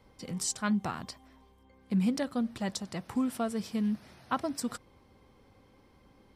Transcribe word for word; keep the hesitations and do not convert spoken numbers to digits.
ins Strandbad. Im Hintergrund plätschert der Pool vor sich hin, ab und zu